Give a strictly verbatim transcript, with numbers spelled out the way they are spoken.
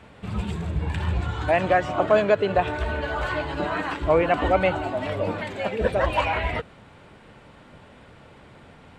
Ayan guys, ito po yung Gatinda. Uwi na po kami.